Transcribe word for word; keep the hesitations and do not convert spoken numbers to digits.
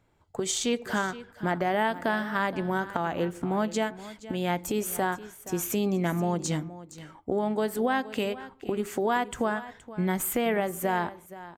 kushika madaraka hadi mwaka wa elfu moja mia tisa tisini na moja. Uongozi wake ulifuatwa na sera za